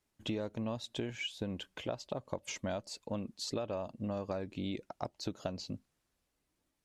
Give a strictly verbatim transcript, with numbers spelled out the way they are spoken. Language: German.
Diagnostisch sind Cluster-Kopfschmerz und Sluder-Neuralgie abzugrenzen.